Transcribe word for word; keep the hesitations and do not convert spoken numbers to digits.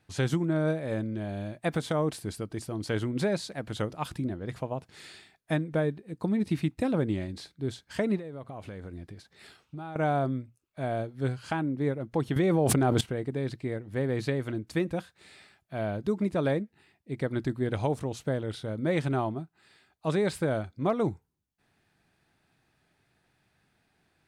seizoenen en uh, episodes. Dus dat is dan seizoen zes, episode achttien en weet ik veel wat. En bij Community Feed tellen we niet eens. Dus geen idee welke aflevering het is. Maar um, uh, we gaan weer een potje Weerwolven nabespreken. Deze keer W W zevenentwintig. Uh, doe ik niet alleen. Ik heb natuurlijk weer de hoofdrolspelers uh, meegenomen. Als eerste Marlou.